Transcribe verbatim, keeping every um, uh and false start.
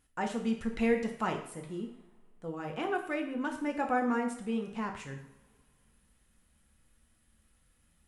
"I shall be prepared to fight," said he, "though I am afraid we must make up our minds to being captured."